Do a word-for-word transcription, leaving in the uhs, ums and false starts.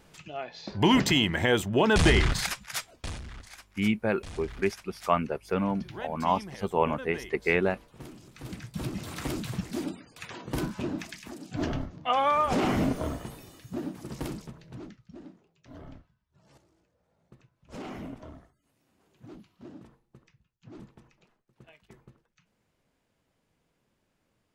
Nice. Blue team has won a base. Piibel kui kristlust kandev sõnum on aastased olnud eesti keele.